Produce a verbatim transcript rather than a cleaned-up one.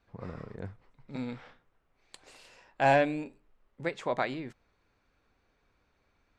I know, yeah. Mm. Um, Rich, what about you?